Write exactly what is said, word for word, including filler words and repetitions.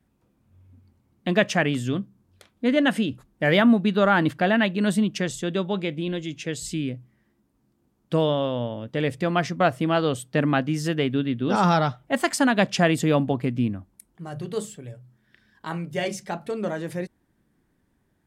εν κατσαρίζουν, γιατί είναι να φύγει. Δηλαδή αν μου πει τώρα, αν ευκάλει ανακοίνωση η Chelsea ότι ο Ποκετίνο και η Chelsea το τελευταίο μάτσο πρωταθλήματος τερματίζεται η τούτη τους, δεν θα ξανακατσαρίσω για τον Ποκετίνο. Μα τούτος σου λέω. Αν πιάσεις κάποιον τώρα και φέρεις